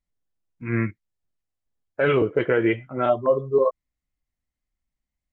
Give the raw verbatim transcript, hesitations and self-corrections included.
امم حلو الفكرة دي. أنا برضو